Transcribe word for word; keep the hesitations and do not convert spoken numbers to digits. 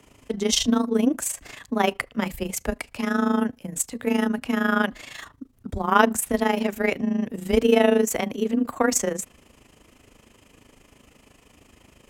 additional links like my Facebook account, Instagram account, blogs that I have written, videos, and even courses.